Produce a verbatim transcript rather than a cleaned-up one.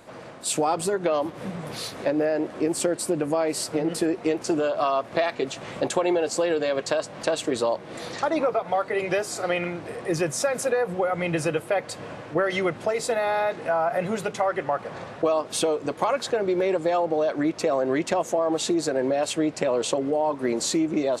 swabs their gum, and then inserts the device into into the uh, package, and twenty minutes later they have a test test result. How do you go about marketing this? I mean, is it sensitive? I mean, does it affect where you would place an ad, uh, and who's the target market? Well, so the product's going to be made available at retail, in retail pharmacies and in mass retailers, so Walgreens, C V S,